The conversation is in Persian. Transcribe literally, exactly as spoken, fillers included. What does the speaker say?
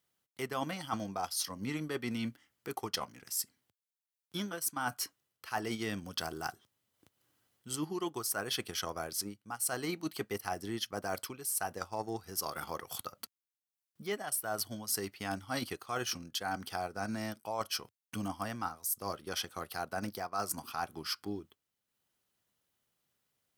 ادامه همون بحث رو میریم ببینیم به کجا میرسیم. این قسمت تله مجلل. ظهور و گسترش کشاورزی مسئله‌ای بود که به تدریج و در طول صدها و هزاره ها رخ داد. یه دسته از هوموسیپین هایی که کارشون جمع کردن قارچ و دونه های مغزدار یا شکار کردن گوزن و خرگوش بود،